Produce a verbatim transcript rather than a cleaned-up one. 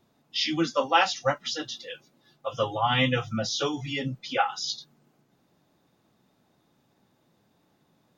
She was the last representative of the line of Masovian Piast.